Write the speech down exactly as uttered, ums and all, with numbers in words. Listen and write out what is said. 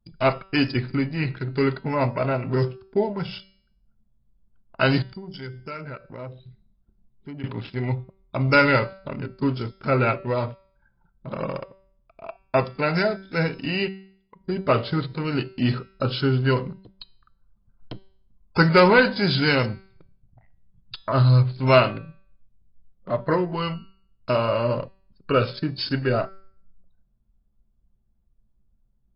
об этих людей, как только вам понадобилась помощь, они тут же стали от вас, судя по всему, отдаляться, они тут же стали от вас э, отстраняться, и вы почувствовали их отчужденность. Так давайте же э, с вами попробуем э, спросить себя,